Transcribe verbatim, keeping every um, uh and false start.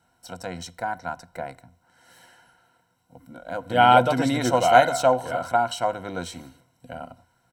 strategische kaart laten kijken. Op de, op de, ja, op de manier zoals wij dat zou, ja. graag zouden willen zien. Ja.